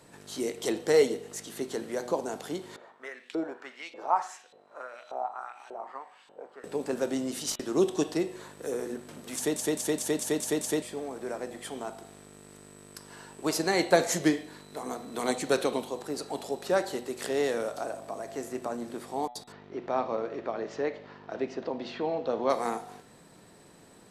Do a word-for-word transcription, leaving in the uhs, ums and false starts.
qu'elle paye, ce qui fait qu'elle lui accorde un prix, mais elle peut le payer grâce euh, à, à l'argent euh, dont elle va bénéficier de l'autre côté euh, du fait, fait, fait, fait, fait, fait, fait de la réduction d'impôt. Wesena est incubé dans l'incubateur d'entreprise Entropia qui a été créé euh, à, par la Caisse d'épargne Île-de-France et par, euh, et par l'E S S E C avec cette ambition d'avoir un